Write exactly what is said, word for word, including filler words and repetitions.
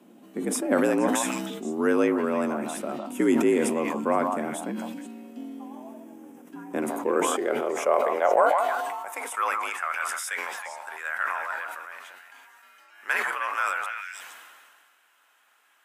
You can see everything looks really, really nice though. Q E D is local broadcasting. And of course, you got Home Shopping Network. I think it's really neat how it has a signal quality there and all that information. Many people don't know there's